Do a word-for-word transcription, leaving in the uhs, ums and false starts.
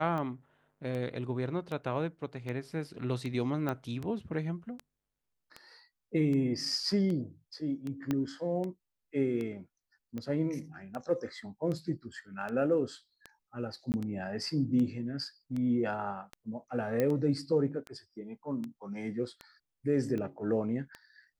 am, eh, el gobierno ha tratado de proteger esos, los idiomas nativos, por ejemplo? Eh, sí, sí, incluso eh, pues hay, hay una protección constitucional a, los, a las comunidades indígenas y a, como a la deuda histórica que se tiene con, con ellos desde la colonia.